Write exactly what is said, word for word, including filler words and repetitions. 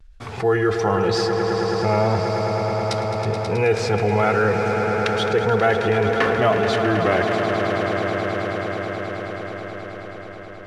for your furnace. Uh, and it's a simple matter of sticking her back in, mounting the screw back.